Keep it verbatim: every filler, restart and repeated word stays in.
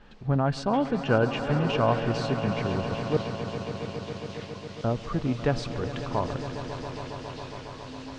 When I saw the judge finish off his signature with a flip, a pretty desperate card.